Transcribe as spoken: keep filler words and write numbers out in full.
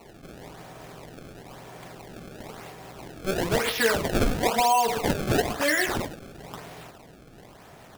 With a mixture of alcohol and bitters.